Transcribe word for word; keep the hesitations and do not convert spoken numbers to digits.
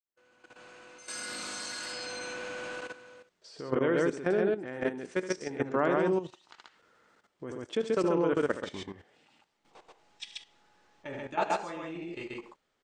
So there's the tenon, and it fits in the bridle with just a little bit of friction. And that's why you need a